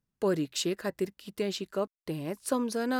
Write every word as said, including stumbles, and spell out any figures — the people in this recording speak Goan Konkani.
परिक्षेखातीर कितें शिकप तेंच समजना.